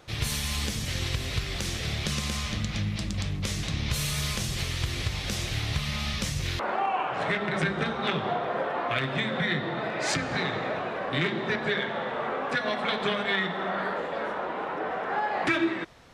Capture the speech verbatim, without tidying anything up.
Representando a equipe C T e M T T, Teófilo Otoni.